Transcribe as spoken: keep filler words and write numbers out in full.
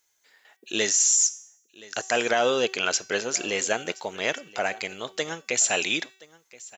Les a tal grado de que en las empresas les dan de comer para que no tengan que salir